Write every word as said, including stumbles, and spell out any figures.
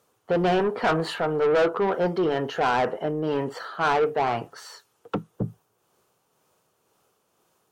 The name comes from the local Indian tribe and means "high banks".